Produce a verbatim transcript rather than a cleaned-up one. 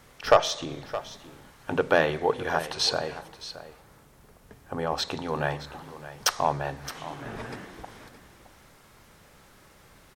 trust you, and obey what you have to say. And we ask in your name. Amen. Amen.